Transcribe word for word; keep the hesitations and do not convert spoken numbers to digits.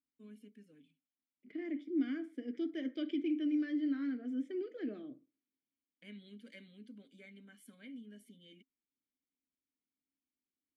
com esse episódio. Cara, que massa. Eu tô, eu tô aqui tentando imaginar o negócio. Vai ser muito legal. É muito, é muito bom. E a animação é linda, assim. Ele